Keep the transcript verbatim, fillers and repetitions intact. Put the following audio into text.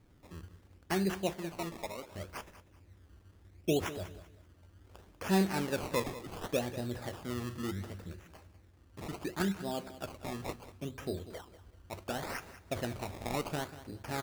Angesprochen von Voraussetzung. Ostern. Kein anderes Fest ist stärker mit Hoffnung und Leben verknüpft. Es ist die Antwort auf Angst und Tod, auf das, was am Karfreitag den Tag